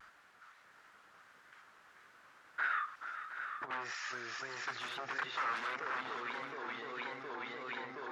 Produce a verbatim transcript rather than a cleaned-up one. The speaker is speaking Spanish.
Pues, pues, pues, yo siento que